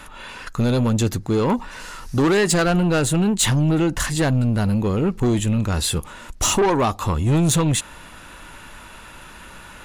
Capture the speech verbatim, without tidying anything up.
그 노래 먼저 듣고요. 노래 잘하는 가수는 장르를 타지 않는다는 걸 보여주는 가수 파워락커 윤성신.